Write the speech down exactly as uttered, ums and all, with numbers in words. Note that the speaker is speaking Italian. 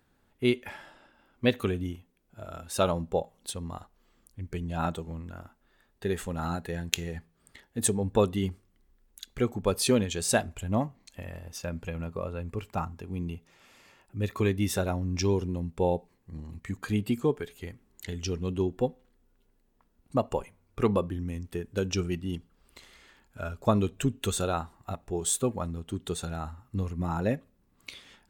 E mercoledì uh, sarò un po', insomma, impegnato con uh, telefonate, anche, insomma, un po' di preoccupazione c'è sempre, no? È sempre una cosa importante, quindi mercoledì sarà un giorno un po' mh, più critico perché è il giorno dopo, ma poi probabilmente da giovedì, uh, quando tutto sarà a posto, quando tutto sarà normale,